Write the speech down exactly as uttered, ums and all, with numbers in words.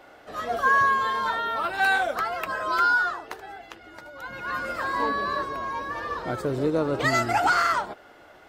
अच्छा, ये